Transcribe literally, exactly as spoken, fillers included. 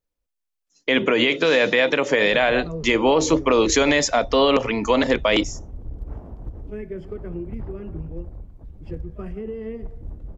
El proyecto de Teatro Federal llevó sus producciones a todos los rincones del país.